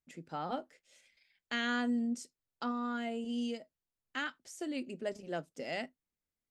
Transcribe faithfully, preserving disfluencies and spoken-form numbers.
Park, and I absolutely bloody loved it.